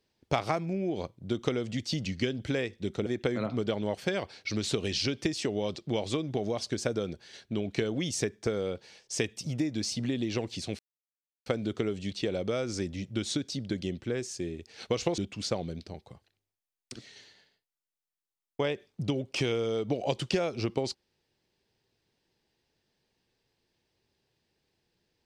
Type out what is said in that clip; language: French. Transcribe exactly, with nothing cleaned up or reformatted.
par amour de Call of Duty, du gunplay de Call of Duty, pas eu voilà. Modern Warfare, je me serais jeté sur War, Warzone pour voir ce que ça donne. Donc euh, oui, cette, euh, cette idée de cibler les gens qui sont fans de Call of Duty à la base et du, de ce type de gameplay, c'est... Bon, je pense de tout ça en même temps, quoi. Ouais, donc... Euh, bon, en tout cas, je pense